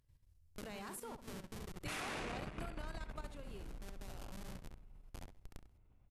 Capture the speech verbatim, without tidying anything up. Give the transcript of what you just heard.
પ્રયાસો તેમાં હોય તો ન લાગવા જોઈએ.